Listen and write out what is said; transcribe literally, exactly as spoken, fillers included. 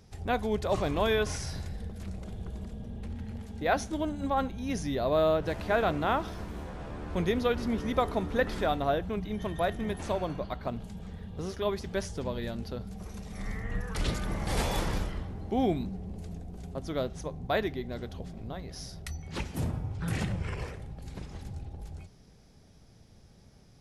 Na gut, auf ein neues. Die ersten Runden waren easy, aber der Kerl danach, von dem sollte ich mich lieber komplett fernhalten und ihn von Weitem mit Zaubern beackern. Das ist, glaube ich, die beste Variante. Boom. Hat sogar zwei, beide Gegner getroffen. Nice.